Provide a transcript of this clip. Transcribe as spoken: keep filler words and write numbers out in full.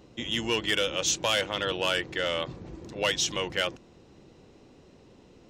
you will get a, a spy hunter like uh, white smoke out there.